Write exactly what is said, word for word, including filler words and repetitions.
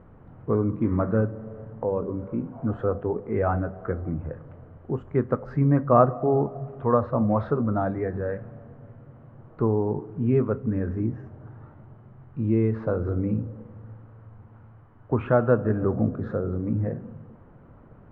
और उनकी मदद और उनकी नुसरत व एआनत करनी है। उसके तक़सीम कार को थोड़ा सा मौसर बना लिया जाए तो ये वतन अज़ीज़, ये सरज़मी कुशादा दिल लोगों की सरज़मी है।